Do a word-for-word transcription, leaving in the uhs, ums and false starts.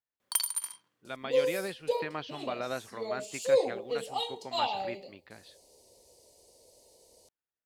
La mayoría de sus temas son baladas románticas y algunas un poco más rítmicas.